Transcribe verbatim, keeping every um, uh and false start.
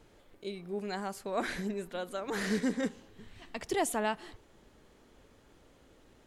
I główne hasło, nie zdradzam. A która sala?